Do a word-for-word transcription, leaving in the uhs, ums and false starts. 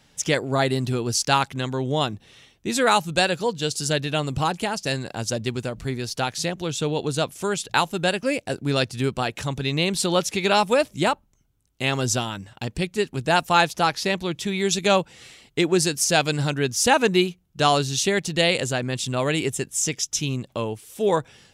Let's get right into it with stock number one. These are alphabetical, just as I did on the podcast and as I did with our previous stock sampler. So what was up first alphabetically? We like to do it by company name. So let's kick it off with, yep, Amazon. I picked it with that five-stock sampler two years ago. It was at seven hundred seventy dollars a share today. As I mentioned already, it's at sixteen oh four.